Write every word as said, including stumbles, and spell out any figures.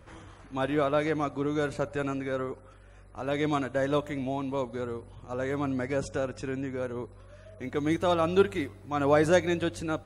మరియు అలాగే మా గురుగారు సత్యానంద్ గారు, అలాగే మన డైలాగ్ కింగ్ మోహన్ బాబు గారు, అలాగే మన మెగాస్టార్ చిరంజీవి గారు, ఇంకా మిగతా వాళ్ళందరికీ, మన వైజాగ్ నుంచి వచ్చిన